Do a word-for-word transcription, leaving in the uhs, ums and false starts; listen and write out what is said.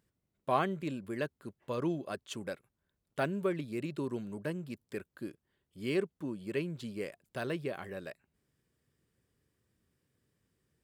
பாண்டில் விளக்குப் பரூஅச் சுடர் தண்வளி எரிதொறும் நுடங்கித் தெற்கு ஏர்பு இறைஞ்சிய தலய அழல